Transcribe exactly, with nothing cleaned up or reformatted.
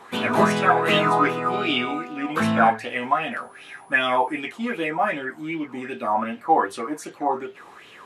And this count ends with E leading us back to A minor. Now, in the key of A minor, E would be the dominant chord, so it's the chord that